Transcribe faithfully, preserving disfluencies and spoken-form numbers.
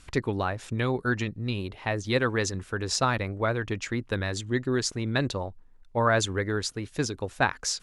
practical life, no urgent need has yet arisen for deciding whether to treat them as rigorously mental or as rigorously physical facts.